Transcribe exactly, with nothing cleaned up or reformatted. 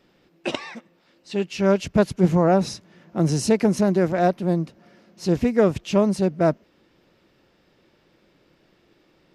The Church puts before us, on the second Sunday of Advent, the figure of John the Baptist.